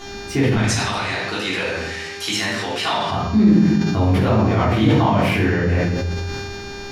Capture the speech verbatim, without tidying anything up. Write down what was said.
介绍一下澳大利亚各地的提前投票哈。嗯，我们知道五月二十一号是